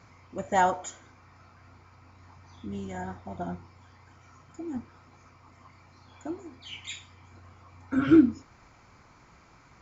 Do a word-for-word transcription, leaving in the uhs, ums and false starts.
without me, uh, hold on, come on, come on.